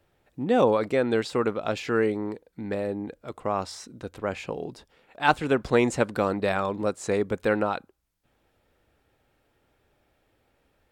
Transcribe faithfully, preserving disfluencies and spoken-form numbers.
No, again, they're sort of ushering men across the threshold. After their planes have gone down, let's say, but they're not